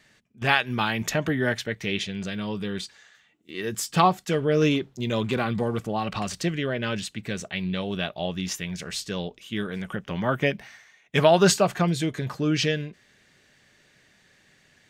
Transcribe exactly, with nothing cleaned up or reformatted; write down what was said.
that in mind, temper your expectations. I know there's, it's tough to really, you know, get on board with a lot of positivity right now, just because I know that all these things are still here in the crypto market. If all this stuff comes to a conclusion,